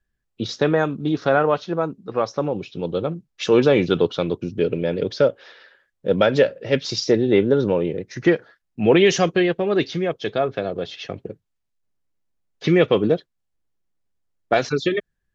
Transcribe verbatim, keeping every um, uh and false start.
istemeyen bir Fenerbahçeli ben rastlamamıştım o dönem. İşte o yüzden yüzde doksan dokuz diyorum yani. Yoksa e, bence hepsi istedi diyebiliriz Mourinho'ya. Çünkü Mourinho şampiyon yapamadı. Kim yapacak abi Fenerbahçe şampiyon? Kim yapabilir? Ben sana söyleyeyim.